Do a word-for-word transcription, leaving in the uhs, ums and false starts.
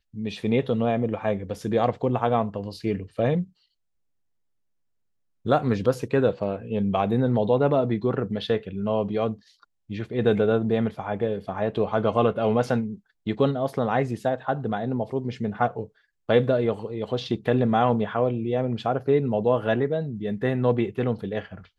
مش في نيته ان هو يعمل له حاجه، بس بيعرف كل حاجه عن تفاصيله، فاهم؟ لا مش بس كده، ف يعني بعدين الموضوع ده بقى بيجر بمشاكل، ان هو بيقعد يشوف ايه ده ده ده بيعمل في حاجه في حياته حاجه غلط، او مثلا يكون اصلا عايز يساعد حد مع ان المفروض مش من حقه، فيبدا يغ- يخش يتكلم معاهم، يحاول يعمل مش عارف ايه، الموضوع غالبا بينتهي ان هو بيقتلهم في الاخر.